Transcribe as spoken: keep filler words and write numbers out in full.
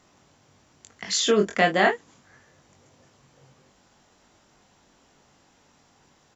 Шутка, да?